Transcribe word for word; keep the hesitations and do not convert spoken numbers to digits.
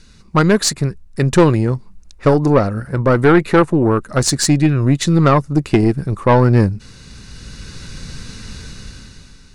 My Mexican, Antonio, held the ladder, and by very careful work I succeeded in reaching the mouth of the cave and crawling in.